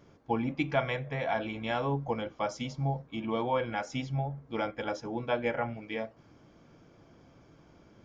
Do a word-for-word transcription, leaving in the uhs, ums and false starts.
Políticamente alineado con el fascismo y luego el nazismo durante la Segunda Guerra Mundial.